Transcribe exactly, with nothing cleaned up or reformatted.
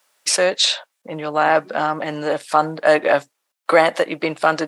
research in your lab um, and the fund uh, uh, grant that you've been funded